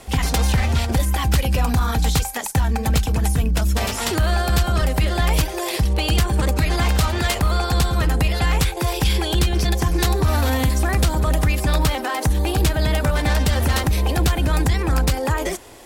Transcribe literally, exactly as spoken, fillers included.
Catch no trick. This that pretty girl mantra, she starts starting, I make you wanna swing both ways. Oh, what it feel like? Be on the green like all night. Oh, and I be like, like we ain't even tryna talk no one. Swerve up all the creeps, no weird vibes. We never let it ruin our good time. Ain't nobody gon' dim our bed like this.